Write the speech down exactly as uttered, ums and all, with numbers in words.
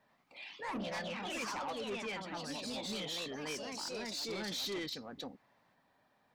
那你呢？你还会想要推荐他们什么面食类的吗？无论是什么种